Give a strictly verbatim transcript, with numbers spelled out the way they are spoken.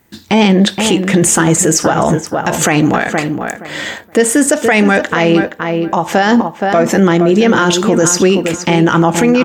And keep and concise, as, well, as well, a framework. A framework. This is a framework, is a framework I, I offer, offer both in my Medium article this week, week and I'm offering you